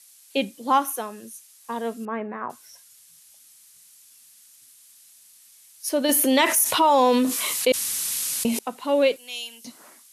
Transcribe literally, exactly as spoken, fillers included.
it blossoms out of my mouth. So this next poem is a poet named